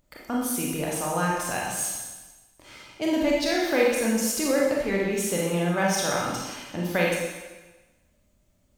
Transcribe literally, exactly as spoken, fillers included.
on C B S All Access. In the picture, Frakes and Stewart appear to be sitting in a restaurant, and Frakes